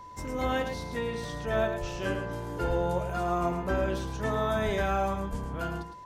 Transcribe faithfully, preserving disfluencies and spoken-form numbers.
Light's destruction for our most triumphant